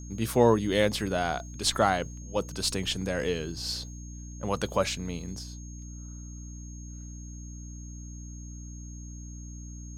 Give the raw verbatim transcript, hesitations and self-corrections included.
before you answer that, describe what the distinction there is and what the question means.